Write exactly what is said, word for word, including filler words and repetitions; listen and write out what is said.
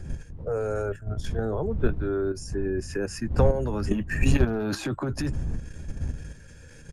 Heu, je me souviens vraiment de de c'est c'est assez tendre et puis, heu, ce côté